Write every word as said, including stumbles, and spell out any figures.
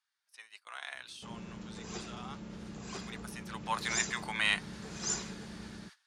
I pazienti dicono eh il sonno così cosa, alcuni pazienti lo portano di più come